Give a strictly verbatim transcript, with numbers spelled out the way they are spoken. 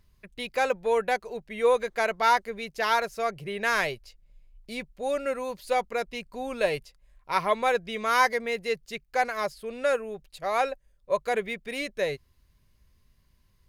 Particle बोर्डक उपयोग करबाक विचारसँ घृणा अछि। ई पूर्ण रूपसँ प्रतिकूल अछि आ हमर दिमागमे जे चिक्कन आ सुन्नर रूप छल ओकर विपरीत अछि।